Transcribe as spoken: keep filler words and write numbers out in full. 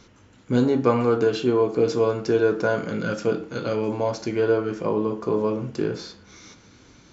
many Bangladeshi workers volunteer their time and effort at our mosques together with our local volunteers